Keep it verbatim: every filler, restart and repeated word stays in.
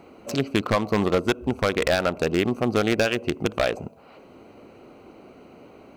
Herzlich willkommen zu unserer siebten Folge Ehrenamt erleben von Solidarität mit Waisen.